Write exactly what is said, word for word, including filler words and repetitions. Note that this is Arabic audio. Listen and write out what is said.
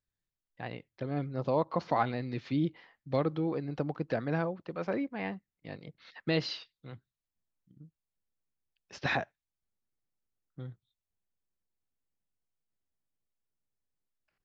يعني تمام، نتوقف على ان في برضو ان انت ممكن تعملها وتبقى سليمة يعني يعني ماشي. مم. استحق. مم.